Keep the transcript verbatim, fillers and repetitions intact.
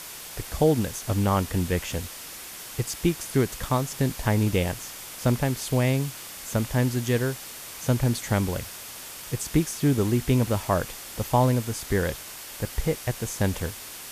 the coldness of non-conviction. It speaks through its constant tiny dance, sometimes swaying, sometimes a jitter, sometimes trembling. It speaks through the leaping of the heart, the falling of the spirit, the pit at the center,